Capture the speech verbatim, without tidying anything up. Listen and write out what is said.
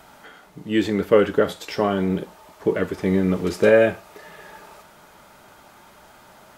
using the photographs to try and put everything in that was there.